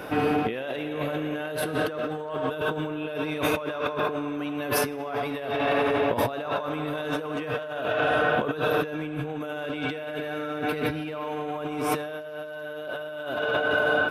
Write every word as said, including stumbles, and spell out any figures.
يا أيها الناس اتقوا ربكم الذي خلقكم من نفس واحدة وخلق منها زوجها وبث منهما رجالا كثيرا ونساء